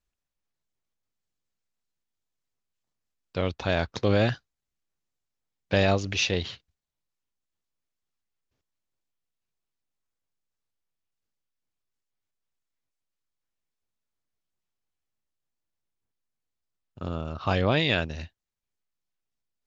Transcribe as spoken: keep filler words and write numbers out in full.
Dört ayaklı ve beyaz bir şey. Aa, hayvan yani.